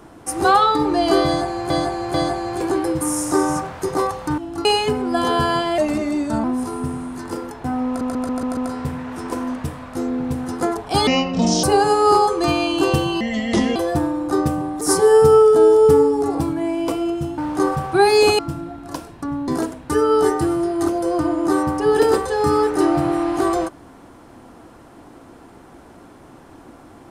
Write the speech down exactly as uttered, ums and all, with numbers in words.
Moments in life, into me, to me, breathe. Do do do do do do.